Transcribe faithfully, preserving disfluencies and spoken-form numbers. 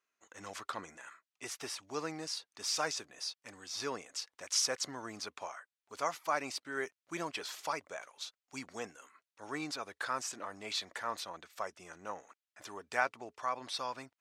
and overcoming them. It's this willingness, decisiveness, and resilience that sets Marines apart. With our fighting spirit, we don't just fight battles, we win them. Marines are the constant our nation counts on to fight the unknown. And through adaptable problem solving,